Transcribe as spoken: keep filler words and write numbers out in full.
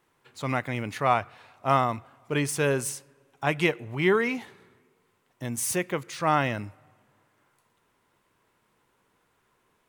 so I'm not going to even try. Um, but he says, I get weary and sick of trying.